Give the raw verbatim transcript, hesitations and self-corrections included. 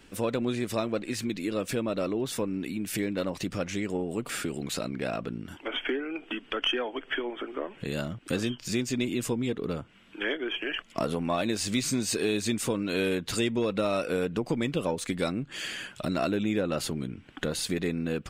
Frau Reuter, muss ich fragen, was ist mit Ihrer Firma da los? Von Ihnen fehlen dann auch die Pajero-Rückführungsangaben. Was fehlen? Die Pajero-Rückführungsangaben? Ja. ja sind, sind Sie nicht informiert, oder? Nee, weiß ich nicht. Also meines Wissens äh, sind von äh, Trebor da äh, Dokumente rausgegangen an alle Niederlassungen, dass wir den äh,